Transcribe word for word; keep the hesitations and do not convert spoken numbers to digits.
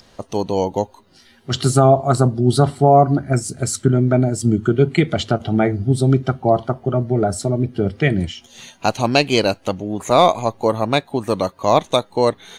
attól dolgok. Most ez a, az a búzafarm, ez, ez különben ez működőképes? Tehát ha meghúzom itt a kart, akkor abból lesz valami történés? Hát ha megérett a búza, akkor ha meghúzod a kart, akkor